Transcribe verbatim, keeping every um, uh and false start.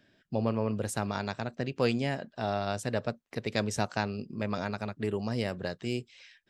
momen-momen bersama anak-anak tadi poinnya uh, saya dapat ketika misalkan memang anak-anak di rumah ya berarti